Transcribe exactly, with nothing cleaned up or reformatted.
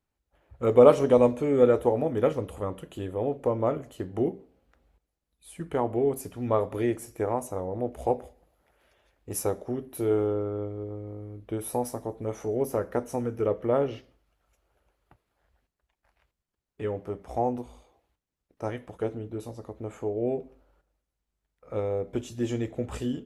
Euh, bah là, je regarde un peu aléatoirement, mais là, je viens de trouver un truc qui est vraiment pas mal, qui est beau. Super beau, c'est tout marbré, et cetera. Ça a l'air vraiment propre. Et ça coûte euh, deux cent cinquante-neuf euros. C'est à quatre cents mètres de la plage. Et on peut prendre, tarif pour quatre mille deux cent cinquante-neuf euros. Euh, petit déjeuner compris.